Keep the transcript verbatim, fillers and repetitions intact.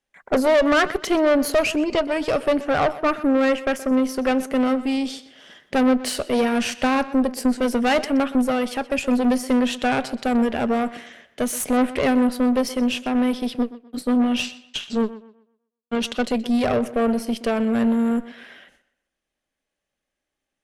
Also Marketing und Social Media will ich auf jeden Fall auch machen, nur ich weiß noch nicht so ganz genau, wie ich damit ja starten bzw. weitermachen soll. Ich habe ja schon so ein bisschen gestartet damit, aber das läuft eher noch so ein bisschen schwammig. Ich muss noch mal so eine Strategie aufbauen, dass ich dann meine